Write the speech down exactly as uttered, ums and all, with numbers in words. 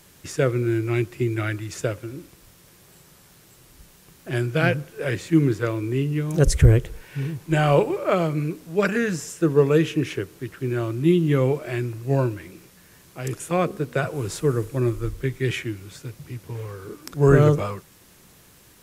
in nineteen ninety-seven. And that, mm-hmm. I assume, is El Nino? That's correct. Mm-hmm. Now, um, what is the relationship between El Nino and warming? I thought that that was sort of one of the big issues that people are worried well, about.